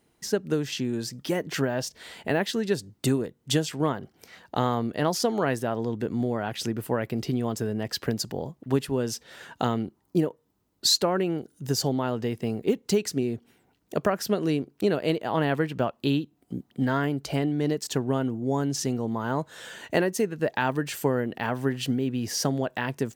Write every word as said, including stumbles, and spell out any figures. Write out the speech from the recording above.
up those shoes, get dressed, and actually just do it. Just run. Um, and I'll summarize that a little bit more, actually, before I continue on to the next principle, which was, um, you know, starting this whole mile a day thing. It takes me approximately, you know, on average, about eight, nine, ten minutes to run one single mile. And I'd say that the average for an average, maybe somewhat active